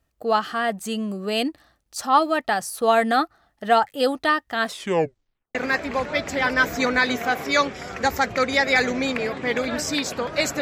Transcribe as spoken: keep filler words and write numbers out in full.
Quah जिङ when छवटा स्वर्ण र एउटा काँस्य